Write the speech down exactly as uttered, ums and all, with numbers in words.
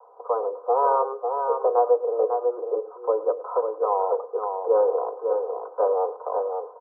For an exam, it's another thing that is for your personal experience, experiential.